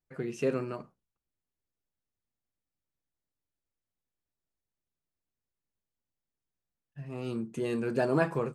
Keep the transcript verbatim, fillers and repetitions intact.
que hicieron, ¿no? Eh, entiendo, ya no me acordaba.